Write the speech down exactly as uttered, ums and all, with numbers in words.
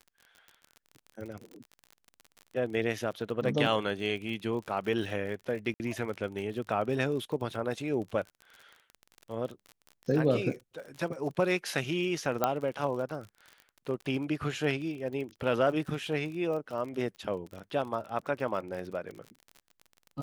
है ना। यार मेरे हिसाब से तो पता है क्या मतलब होना चाहिए कि जो काबिल है, इतना डिग्री से मतलब नहीं है, जो काबिल है उसको पहुंचाना चाहिए ऊपर। और सही ताकि बात है। जब ऊपर एक सही सरदार बैठा होगा ना, तो टीम भी खुश रहेगी, यानी प्रजा भी खुश रहेगी और काम भी अच्छा होगा। क्या मा, आपका क्या मानना है इस बारे में?